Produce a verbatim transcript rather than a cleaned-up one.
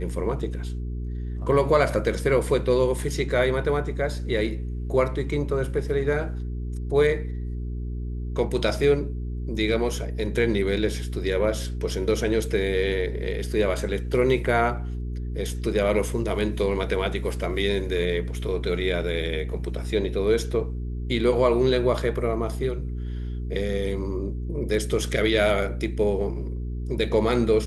informáticas. Con lo cual, hasta tercero fue todo física y matemáticas, y ahí cuarto y quinto de especialidad fue computación. Digamos, en tres niveles estudiabas, pues en dos años te eh, estudiabas electrónica, estudiabas los fundamentos matemáticos también de pues todo teoría de computación y todo esto, y luego algún lenguaje de programación eh, de estos que había tipo de comandos